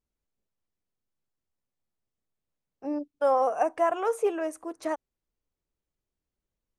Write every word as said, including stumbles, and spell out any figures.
No, a Carlos sí lo he escuchado.